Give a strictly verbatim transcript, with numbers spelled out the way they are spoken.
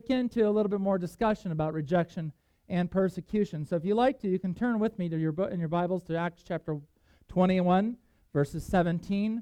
into a little bit more discussion about rejection and persecution. So if you like to, you can turn with me to your book in your Bibles to Acts chapter twenty-one, verses seventeen